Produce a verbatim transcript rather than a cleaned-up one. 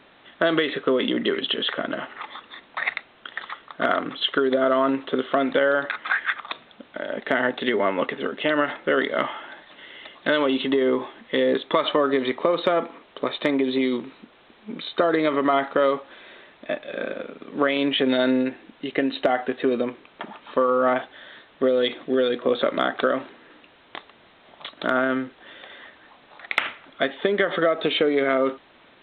And basically what you would do is just kind of um, screw that on to the front there. Uh, kind of hard to do while I'm looking through a camera. There we go. And then what you can do is plus four gives you close-up, plus ten gives you starting of a macro uh, range, and then you can stack the two of them for uh, really, really close-up macro. Um, I think I forgot to show you how